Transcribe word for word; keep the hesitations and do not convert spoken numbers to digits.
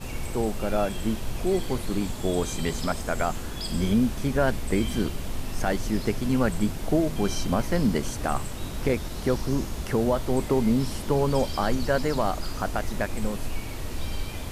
党から立候補する意向を示しましたが、人気が出ず、最終的には立候補しませんでした。結局、共和党と民主党の間でははたちだけの